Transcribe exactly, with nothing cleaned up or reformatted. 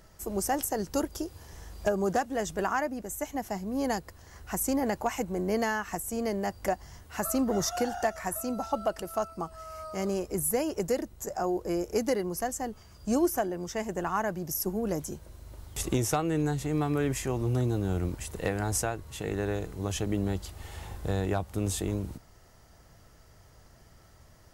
في مسلسل تركي مدبلج بالعربي، بس احنا فاهمينك، حاسين انك واحد مننا، حاسين انك حاسين بمشكلتك، حاسين بحبك لفاطمه. يعني ازاي قدرت او قدر المسلسل يوصل للمشاهد العربي بالسهوله دي؟ İşte insan denilen şeyin ben böyle bir şey olduğuna inanıyorum. İşte evrensel şeylere ulaşabilmek, e, yaptığınız şeyin